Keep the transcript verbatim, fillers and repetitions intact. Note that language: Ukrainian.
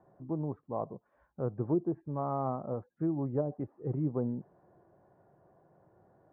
глибину складу, дивитись на силу, якість, рівень